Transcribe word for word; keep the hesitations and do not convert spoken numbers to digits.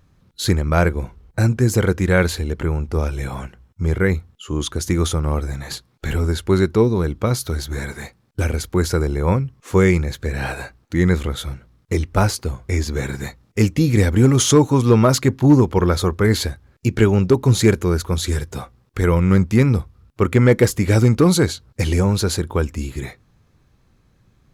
Sin embargo, antes de retirarse le preguntó al león: «Mi rey, sus castigos son órdenes, pero después de todo el pasto es verde». La respuesta del león fue inesperada. «Tienes razón, el pasto es verde». El tigre abrió los ojos lo más que pudo por la sorpresa y preguntó con cierto desconcierto: «Pero no entiendo, ¿por qué me ha castigado entonces?». El león se acercó al tigre.